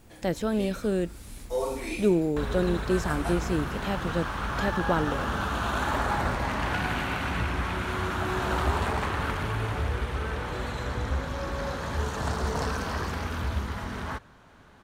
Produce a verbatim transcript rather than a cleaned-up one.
แต่ช่วงนี้คืออยู่จนตีสามตีสี่แทบทุกแทบทุกวันเลย